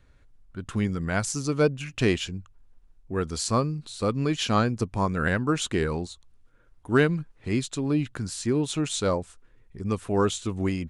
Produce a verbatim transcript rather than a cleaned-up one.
Between the masses of vegetation, where the sun suddenly shines upon their amber scales, Grim hastily conceals herself in the forest of weed.